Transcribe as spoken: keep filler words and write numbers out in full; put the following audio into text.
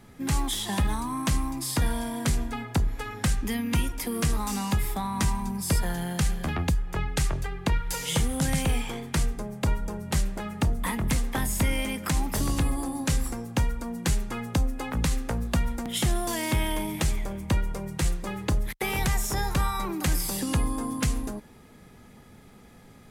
Nonchalance, demi-tour en enfance, jouer à dépasser les contours, jouer, rire à se rendre sourd.